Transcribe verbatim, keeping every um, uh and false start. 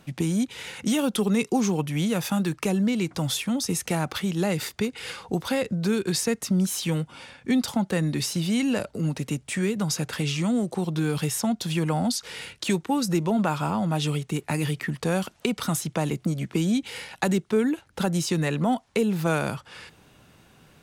du pays, y est retourné aujourd'hui afin de calmer les tensions. C'est ce qu'a appris l'A F P auprès de cette mission. Une trentaine de civils ont été tués dans cette région au cours de récentes violences qui opposent des Bambara, en majorité agriculteurs et principale ethnie du pays, à des Peuls, traditionnellement éleveurs.